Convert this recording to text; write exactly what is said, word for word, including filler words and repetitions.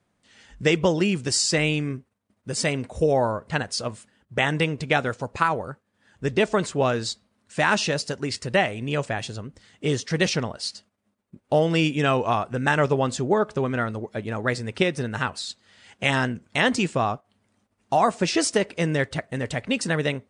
They believe the same the same core tenets of banding together for power. The difference was fascist, at least today, neo-fascism, is traditionalist. Only, you know, uh, the men are the ones who work, the women are in the, you know, raising the kids and in the house. And Antifa are fascistic in their te- in their techniques and everything,